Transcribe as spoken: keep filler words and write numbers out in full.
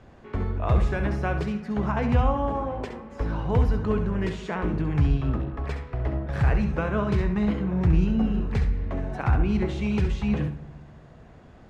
کاشتن سبزی تو حیاط، حوض گلدون شمدونی، خرید برای مهمونی، تعمیر شیر و شیر